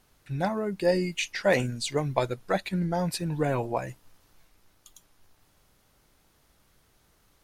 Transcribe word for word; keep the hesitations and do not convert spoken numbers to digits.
Narrow gauge trains run by the Brecon Mountain Railway.